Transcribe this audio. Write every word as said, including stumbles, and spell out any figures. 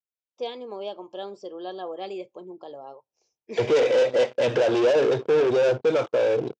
Este año me voy a comprar un celular laboral y después nunca lo hago. Es que, eh, eh, en realidad esto debería dárselo hasta él